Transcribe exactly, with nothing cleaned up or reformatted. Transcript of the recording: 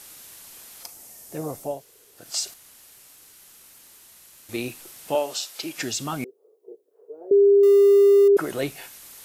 There were false prophets. Be false teachers among you. Secretly